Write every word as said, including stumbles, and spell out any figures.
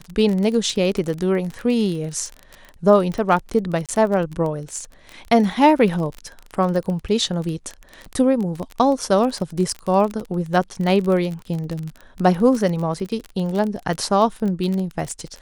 been negotiated during three years, though interrupted by several broils, and Henry hoped, from the completion of it, to remove all source of discord with that neighbouring kingdom, by whose animosity England had so often been invested.